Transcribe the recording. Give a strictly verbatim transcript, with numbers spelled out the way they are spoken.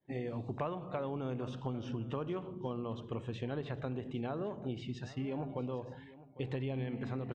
eh, ocupados cada uno de los consultorios con los profesionales? ¿Ya están destinados? Y si es así, digamos, ¿cuándo estarían empezando a